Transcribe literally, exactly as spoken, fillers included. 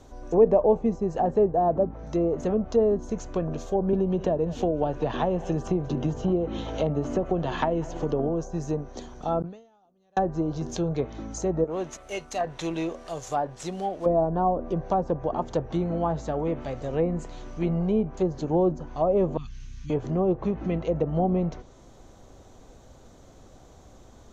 weather offices, I said uh, that the seventy-six point four millimeter rainfall was the highest received this year and the second highest for the whole season. Uh, Mayor Mnyalazi Chitsunge said the roads at Dulu Vadzimo were now impassable after being washed away by the rains. We need paved roads, however, we have no equipment at the moment.